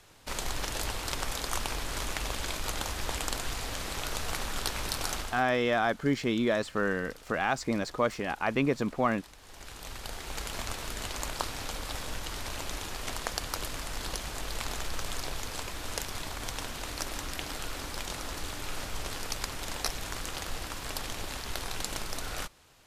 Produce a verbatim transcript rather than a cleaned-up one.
I uh, I appreciate you guys for, for asking this question. I think it's important.